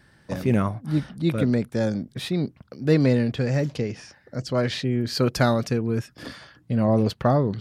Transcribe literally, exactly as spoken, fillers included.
yeah. you know. You, you but, can make that. She They made her into a head case. That's why she was so talented with, you know, all those problems.